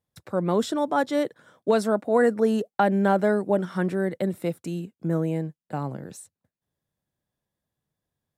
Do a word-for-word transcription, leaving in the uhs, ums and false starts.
promotional budget was reportedly another one hundred fifty million dollars.